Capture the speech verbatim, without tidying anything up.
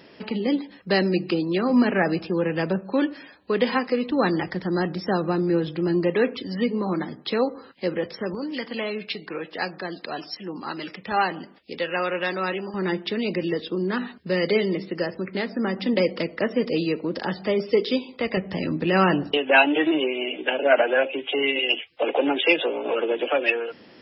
ክልል በሚገኘው መራቤቴ ወረዳ በኩል ወደ ሀገሪቱ ዋና ከተማ አዲስ አበባ የሚወስዱ መንገዶች ዝግ መሆናቸው ህብረተሰቡን ለተለያዩ ችግሮች አጋልጧል ሲሉም አመልክተዋል። የደራ ወረዳ ነዋሪ መሆናቸውን የገለጹና በደህንነት ስጋት ምክንያት ስማቸው እንዳይጠቀስ የጠየቁት አስተያየት ሰጪ ተከታዩም ብለዋል። ዳንድኒ ደራ ዳጋፊቼ ወልቆነም ሴሶ ወርገ ጀፋ